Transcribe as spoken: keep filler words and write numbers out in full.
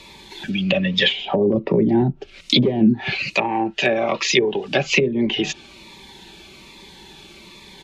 minden egyes hallgatóját. Igen, tehát akcióról beszélünk, hisz